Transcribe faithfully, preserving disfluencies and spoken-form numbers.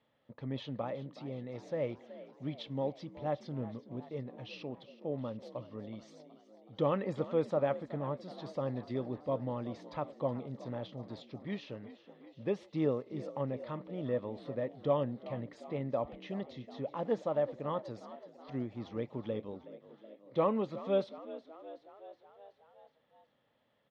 commissioned by M T N S A, reached multi-platinum within a short four months of release. Don is the first South African artist to sign a deal with Bob Marley's Tuff Gong International Distribution. This deal is on a company level so that Don can extend the opportunity to other South African artists through his record label. Don was the first...